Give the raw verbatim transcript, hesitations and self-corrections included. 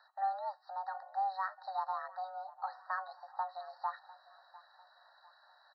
L'ONU estimait donc déjà qu'il y avait un déni au sein du système judiciaire.